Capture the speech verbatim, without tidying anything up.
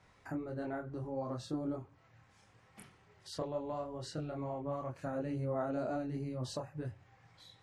محمدا عبده ورسوله صلى الله وسلم وبارك عليه وعلى آله وصحبه